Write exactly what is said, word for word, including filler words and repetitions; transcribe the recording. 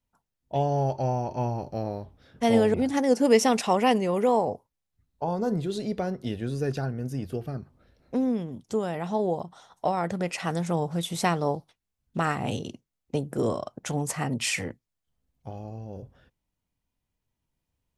哦哦哦哦它那个肉，因为哦它那个特别像潮汕牛肉。哦，那你就是一般也就是在家里面自己做饭嘛？嗯，对。然后我偶尔特别馋的时候，我会去下楼买那个中餐吃。哦，